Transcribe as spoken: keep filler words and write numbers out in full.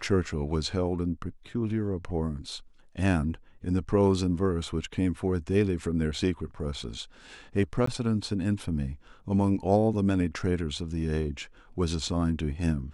Churchill was held in peculiar abhorrence, and, in the prose and verse which came forth daily from their secret presses, a precedence in infamy among all the many traitors of the age was assigned to him.